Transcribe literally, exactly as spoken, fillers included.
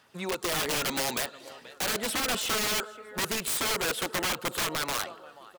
you what they are here in a moment. And I just want to share with each service what the Lord puts on my mind.